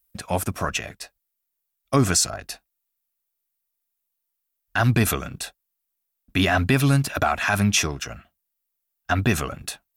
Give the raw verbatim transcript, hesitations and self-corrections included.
of the project. Oversight. Ambivalent. Be ambivalent about having children. Ambivalent.